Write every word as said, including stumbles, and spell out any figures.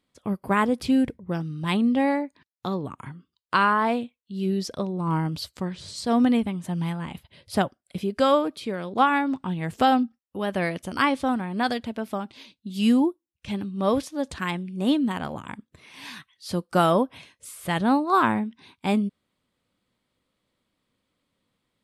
or gratitude reminder alarm. I use alarms for so many things in my life. So if you go to your alarm on your phone, whether it's an iPhone or another type of phone, you can most of the time name that alarm. So go set an alarm and